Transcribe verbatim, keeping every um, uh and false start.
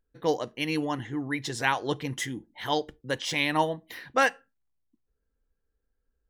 of anyone who reaches out looking to help the channel, but